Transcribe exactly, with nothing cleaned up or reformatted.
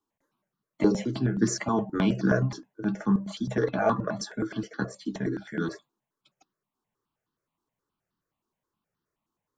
Der Titel Viscount Maitland wird vom Titelerben als Höflichkeitstitel geführt.